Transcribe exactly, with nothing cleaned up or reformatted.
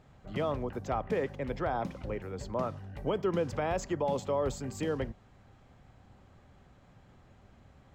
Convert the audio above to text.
Young with the top pick in the draft later this month. Winthrop men's basketball star Sincere McNeil